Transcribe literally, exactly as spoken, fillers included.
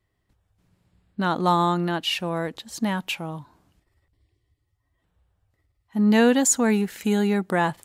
Not long, not short, just natural. And notice where you feel your breath